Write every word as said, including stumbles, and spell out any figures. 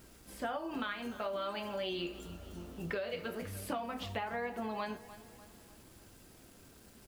so mind-blowingly good. It was like so much better than the ones